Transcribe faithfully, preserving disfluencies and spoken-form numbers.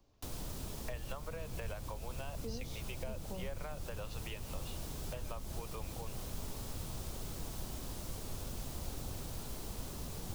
El nombre de la comuna significa Tierra de los Vientos en mapudungun.